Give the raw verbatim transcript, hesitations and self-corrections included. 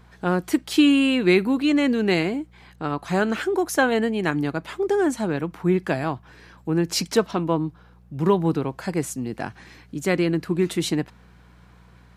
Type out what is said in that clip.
어, 특히 외국인의 눈에 어, 과연 한국 사회는 이 남녀가 평등한 사회로 보일까요? 오늘 직접 한번 물어보도록 하겠습니다. 이 자리에는 독일 출신의